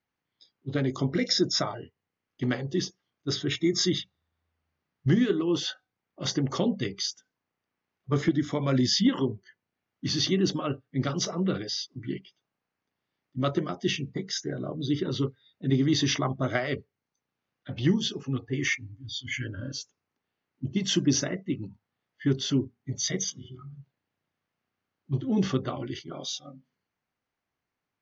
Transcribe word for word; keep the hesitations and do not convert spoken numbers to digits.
oder eine komplexe Zahl gemeint ist, das versteht sich mühelos aus dem Kontext. Aber für die Formalisierung ist es jedes Mal ein ganz anderes Objekt. Die mathematischen Texte erlauben sich also eine gewisse Schlamperei, Abuse of Notation, wie es so schön heißt. Und die zu beseitigen, führt zu entsetzlich langen und unverdaulichen Aussagen.